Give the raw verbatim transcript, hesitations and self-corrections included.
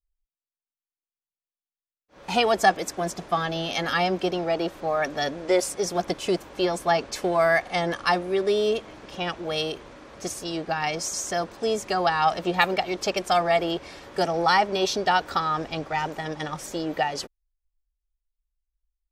Hey, what's up? It's Gwen Stefani, and I am getting ready for the This Is What the Truth Feels Like tour, and I really can't wait to see you guys. So please go out. If you haven't got your tickets already, go to live nation dot com and grab them, and I'll see you guys.